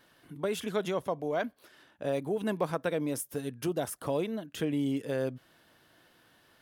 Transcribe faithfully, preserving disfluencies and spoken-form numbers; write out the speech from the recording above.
Bo jeśli chodzi o fabułę, głównym bohaterem jest Judas Coin, czyli